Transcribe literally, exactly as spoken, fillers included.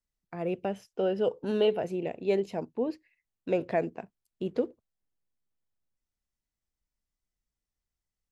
arepas, todo eso me fascina. Y el champús me encanta. ¿Y tú?